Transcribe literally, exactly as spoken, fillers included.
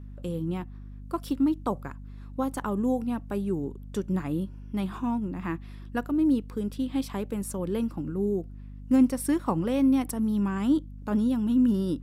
เองเนี่ยก็คิดไม่ตกอะว่าจะเอาลูกเนี่ยไปอยู่จุดไหนในห้องนะคะแล้วก็ไม่มีพื้นที่ให้ใช้เป็นโซนเล่นของลูกเงินจะซื้อของเล่นเนี่ยจะมีไหมตอนนี้ยังไม่มี